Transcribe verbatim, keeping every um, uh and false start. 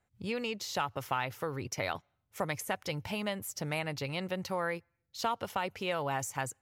you need Shopify for retail. From accepting payments to managing inventory, Shopify P O S has